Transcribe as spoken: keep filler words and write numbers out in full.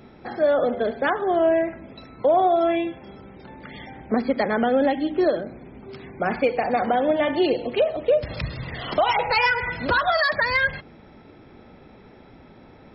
So, untuk sahur. Oi, masih tak nak bangun lagi ke? Masih tak nak bangun lagi? Okey, okey. Oi sayang, bangunlah sayang.